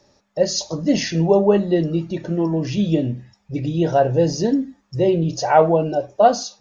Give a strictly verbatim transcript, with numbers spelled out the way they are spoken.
Aseqdec n wawalen itiknulujiyen deg yiɣerbazen d ayen yettɛawanen aṭas